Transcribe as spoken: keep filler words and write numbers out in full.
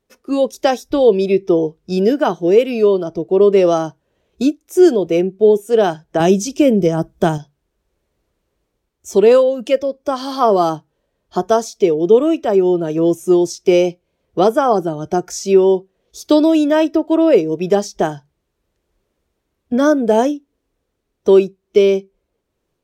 服を着た人を見ると犬が吠えるようなところでは、一通の電報すら大事件であった。それを受け取った母は、果たして驚いたような様子をして、わざわざ私を人のいないところへ呼び出した。なんだいと言って、